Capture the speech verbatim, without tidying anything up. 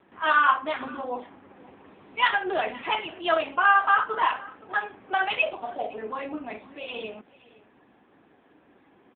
อ่าเนี่ยมึงดูเนี่ยมันเหนื่อยแค่นิดเดียวเองบ้าป้าคือแบบมันมันไม่ได้สกปรกเลยเว้ยมึงไงคิดเอง